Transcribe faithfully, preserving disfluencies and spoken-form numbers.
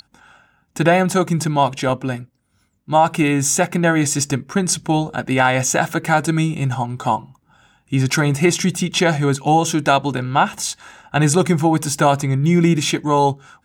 Today I'm talking to Mark Jobling. Mark is Secondary Assistant Principal at the I S F Academy in Hong Kong. He's a trained history teacher who has also dabbled in maths and is looking forward to starting a new leadership role